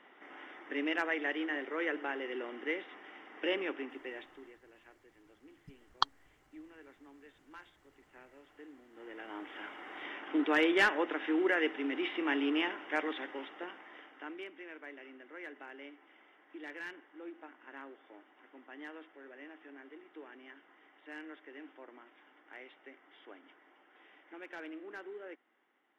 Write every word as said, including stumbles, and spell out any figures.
Primera bailarina del Royal Ballet de Londres, Premio Príncipe de Asturias de las Artes en dos mil cinco y uno de los nombres más cotizados del mundo de la danza. Junto a ella, otra figura de primerísima línea, Carlos Acosta, también primer bailarín del Royal Ballet, y la gran Loipa Araujo, acompañados por el Ballet Nacional de Lituania, serán los que den forma a este sueño. No me cabe ninguna duda de que